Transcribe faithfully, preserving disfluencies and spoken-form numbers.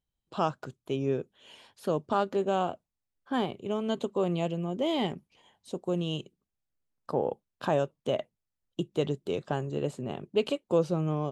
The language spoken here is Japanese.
パークっていう、そう、パークが、はい、いろんなところにあるので、そこに、こう、通って行ってるっていう感じですね。で、結構その、